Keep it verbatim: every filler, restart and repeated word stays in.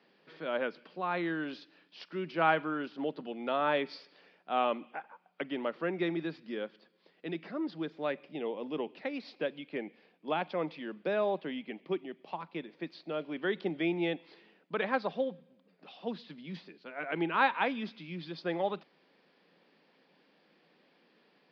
uh, has pliers, screwdrivers, multiple knives. Um, again, my friend gave me this gift, and it comes with like, you know, a little case that you can latch onto your belt or you can put in your pocket. It fits snugly, very convenient, but it has a whole host of uses. I, I mean, I, I used to use this thing all the time.